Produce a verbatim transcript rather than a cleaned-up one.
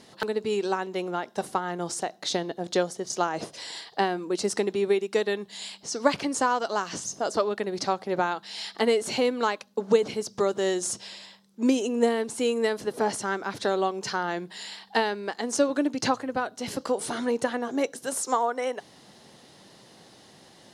I'm going to be landing like the final section of Joseph's life, um, which is going to be really good. And it's reconciled at last. That's what we're going to be talking about. And it's him like with his brothers, meeting them, seeing them for the first time after a long time. Um, and so we're going to be talking about difficult family dynamics this morning.